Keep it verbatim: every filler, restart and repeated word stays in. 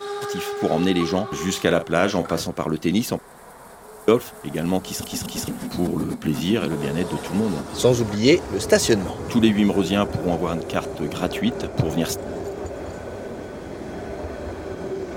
pour emmener les gens jusqu'à la plage en passant par le tennis, en golf également qui serait, qui serait, qui serait pour le plaisir et le bien-être de tout le monde. Sans oublier le stationnement. Tous les Wimerosiens pourront avoir une carte gratuite pour venir